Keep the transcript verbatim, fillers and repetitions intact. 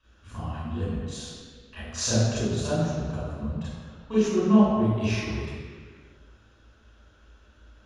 Fine limits, except to the central government, which would not reissue it.